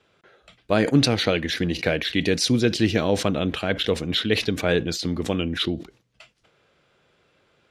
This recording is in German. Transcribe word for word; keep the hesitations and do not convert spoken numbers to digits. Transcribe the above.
Bei Unterschallgeschwindigkeit steht der zusätzliche Aufwand an Treibstoff in schlechtem Verhältnis zum gewonnenen Schub.